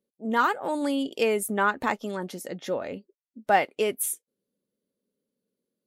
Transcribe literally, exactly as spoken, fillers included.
not only is not packing lunches a joy, but it's